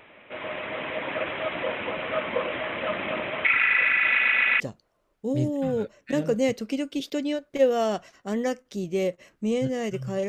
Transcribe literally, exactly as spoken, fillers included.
じゃおお、なんか水ね、時々人によってはアンラッキーで見えないで帰